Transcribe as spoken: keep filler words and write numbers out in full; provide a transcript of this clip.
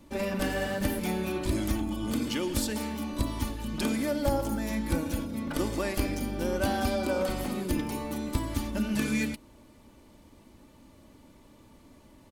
Hey man, if you do, Josie, do you love me, girl, the way that I love you? And do you